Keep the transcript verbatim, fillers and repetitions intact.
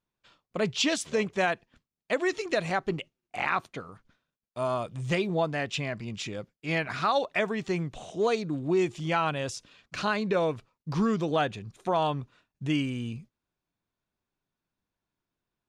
But I just think that everything that happened after uh, they won that championship and how everything played with Giannis kind of grew the legend from the